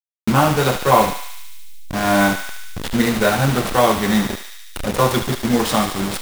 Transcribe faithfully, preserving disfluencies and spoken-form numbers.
Mandela frog, uh, which means the hand of frog in English. I thought it would be more songs.